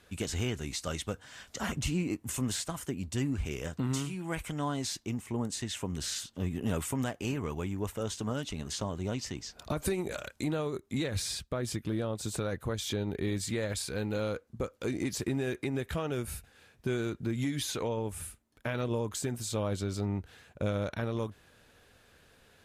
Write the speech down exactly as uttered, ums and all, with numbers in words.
you get to hear these days. But do you, from the stuff that you do hear, mm-hmm. do you recognise influences from the, you know, from that era where you were first emerging at the start of the eighties? I think, uh, you know, yes. Basically, the answer to that question is yes, and uh, but it's in the in the kind of the the use of analog synthesizers and uh, analog